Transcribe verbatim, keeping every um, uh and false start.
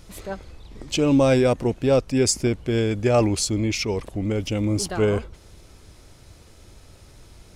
Asta. Cel mai apropiat este pe dealul Sânișor, cum mergem înspre... Da.